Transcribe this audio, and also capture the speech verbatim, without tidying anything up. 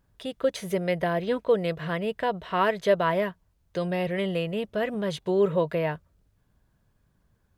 कि कुछ ज़िम्मेदारियों को निभाने का भार जब आया तो मैं ऋण लेने पर मजबूर हो गया।